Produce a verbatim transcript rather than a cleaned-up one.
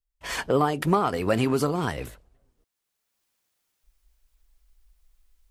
Like Marley when he was alive.